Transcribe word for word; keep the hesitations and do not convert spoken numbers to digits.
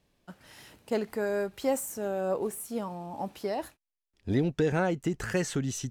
quelques pièces aussi en, en pierre. Léon Perrin a été très sollicité